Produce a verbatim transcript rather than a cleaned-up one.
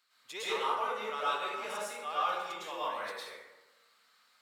જે આપણને પ્રાગૈતિહાસિક કાળથી જોવા મળે છે.